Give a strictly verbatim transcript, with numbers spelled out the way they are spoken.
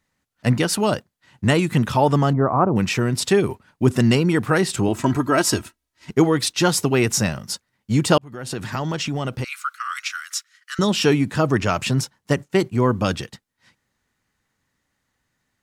And guess what? Now you can call them on your auto insurance too with the Name Your Price tool from Progressive. It works just the way it sounds. You tell Progressive how much you want to pay for car insurance, and they'll show you coverage options that fit your budget.